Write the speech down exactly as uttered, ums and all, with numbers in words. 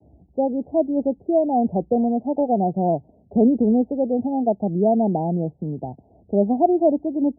갑자기 차 뒤에서 튀어나온 저 때문에 사고가 나서 괜히 돈을 쓰게 된 상황 같아 미안한 마음이었습니다. 그래서 하루살이 쓰기는